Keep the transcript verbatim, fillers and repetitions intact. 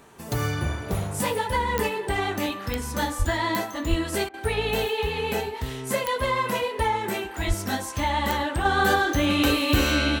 Sing a very Merry Christmas, let the music ring. Sing a very Merry Christmas caroling.